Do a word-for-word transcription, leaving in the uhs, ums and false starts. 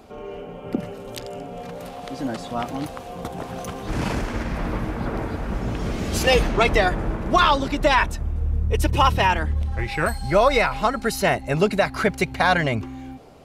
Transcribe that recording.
This is a nice flat one. Snake, right there. Wow, look at that. It's a puff adder. Are you sure? Oh yeah, one hundred percent. And look at that cryptic patterning.